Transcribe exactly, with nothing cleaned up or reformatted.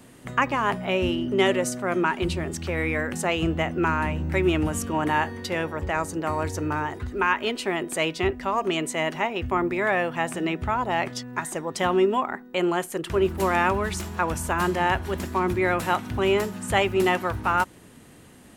I got a notice from my insurance carrier saying that my premium was going up to over one thousand dollars a month. My insurance agent called me and said, hey, Farm Bureau has a new product. I said, well, tell me more. In less than twenty-four hours, I was signed up with the Farm Bureau Health Plan, saving over five